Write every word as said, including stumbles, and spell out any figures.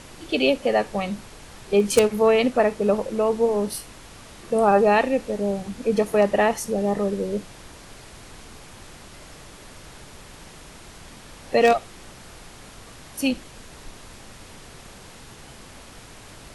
¿Qué querías que da cuenta? Él llevó a él para que los lobos los agarre, pero ella fue atrás y agarró el bebé. Pero sí,